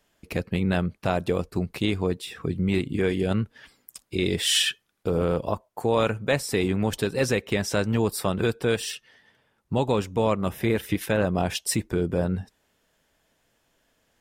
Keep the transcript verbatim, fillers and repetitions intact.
amiket még nem tárgyaltunk ki, hogy, hogy mi jöjjön, és ö, akkor beszéljünk most az ezerkilencszáznyolcvanötös magas barna férfi felemás cipőben